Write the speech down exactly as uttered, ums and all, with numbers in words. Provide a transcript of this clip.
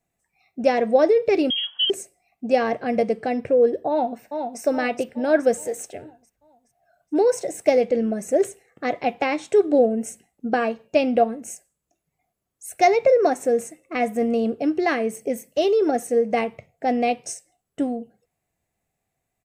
They are voluntary muscles. They are under the control of somatic nervous system. Most skeletal muscles are attached to bones by tendons. Skeletal muscles, as the name implies, is any muscle that connects to